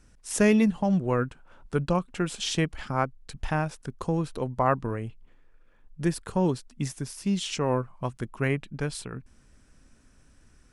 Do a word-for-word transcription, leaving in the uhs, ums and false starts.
Sailing homeward, the doctor's ship had to pass the coast of Barbary. This coast is the seashore of the Great Desert.